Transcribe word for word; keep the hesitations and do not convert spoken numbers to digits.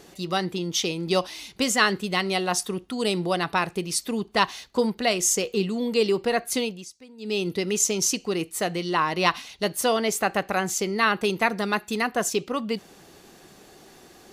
antincendio. Pesanti danni alla struttura in buona parte distrutta, complesse e lunghe le operazioni di spegnimento e messa in sicurezza dell'area. La zona è stata transennata e in tarda mattinata si è provveduto